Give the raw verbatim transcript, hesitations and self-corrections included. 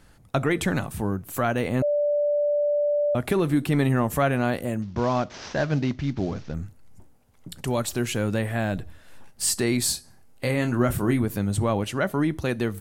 a great turnout for Friday. And uh, Kill a View came in here on Friday night and brought seventy people with them to watch their show. They had Stace and referee with them as well, which referee played their